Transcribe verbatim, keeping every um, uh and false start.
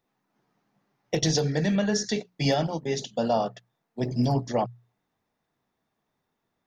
It is a minimalistic piano-based ballad with no drums.